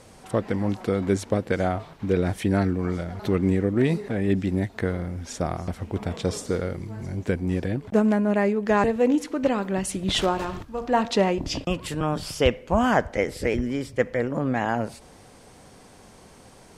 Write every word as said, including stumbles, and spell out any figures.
Foarte mult dezbaterea de la finalul turnirului. E bine că s-a făcut această întâlnire. Doamna Nora Iuga, reveniți cu drag la Sighișoara. Vă place aici? Nici nu se poate să existe pe lumea asta